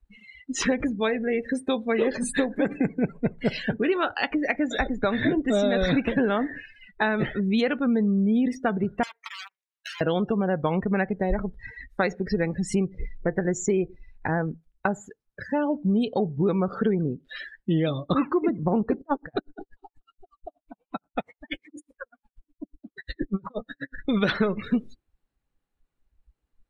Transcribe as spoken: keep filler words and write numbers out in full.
So ek is baie bly het gestop waar jy gestop het. Hoorie, maar ek is, ek is, ek is dankbaar om te sien dat Griekenland um, weer op 'n manier stabiliteit rondom hulle banke, maar ek het tydig op Facebook so ding gesien, wat hulle sê, um, as geld nie op bome groei nie, ja. Hoekom met banke takke? Wel,